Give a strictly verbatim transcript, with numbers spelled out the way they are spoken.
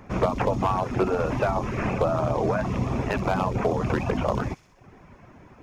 About twelve miles to the south uh, west, inbound for three six Aubrey.